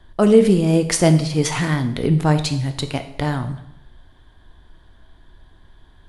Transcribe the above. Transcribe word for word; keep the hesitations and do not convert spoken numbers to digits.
Olivier extended his hand, inviting her to get down.